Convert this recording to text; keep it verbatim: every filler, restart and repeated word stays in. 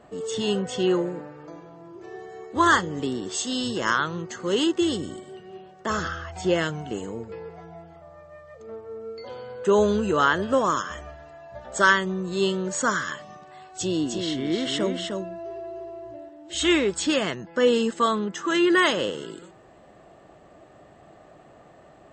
清秋，万里夕阳垂地大江流。中原乱，簪缨散，几时收？世欠悲风吹泪，